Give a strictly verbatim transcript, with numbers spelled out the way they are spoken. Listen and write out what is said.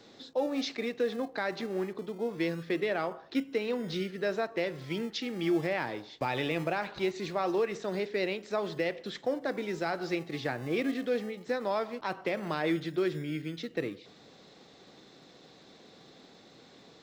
ou inscritas no C A D único do governo federal que tenham dívidas até vinte mil reais. Vale lembrar que esses valores são referentes aos débitos contabilizados entre janeiro de dois mil e dezenove até maio de dois mil e vinte e três.